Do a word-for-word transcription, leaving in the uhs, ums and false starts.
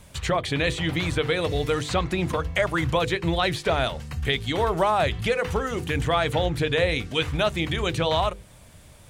Trucks and S U Vs available, there's something for every budget and lifestyle. Pick your ride, get approved, and drive home today with nothing due until auto.